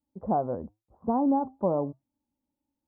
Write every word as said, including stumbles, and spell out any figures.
covered. Sign up for a